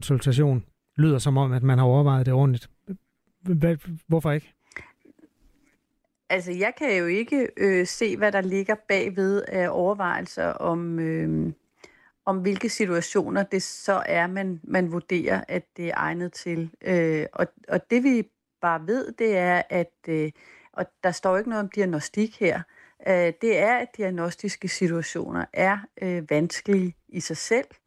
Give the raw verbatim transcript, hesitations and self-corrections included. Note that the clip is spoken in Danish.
konsultation lyder som om, at man har overvejet det ordentligt. Hvorfor ikke? Altså, jeg kan jo ikke øh, se, hvad der ligger bagved af overvejelser om, øh, om hvilke situationer det så er, man, man vurderer, at det er egnet til. Øh, og, og det vi bare ved, det er, at, øh, og der står ikke noget om diagnostik her, øh, det er, at diagnostiske situationer er øh, vanskelige i sig selv.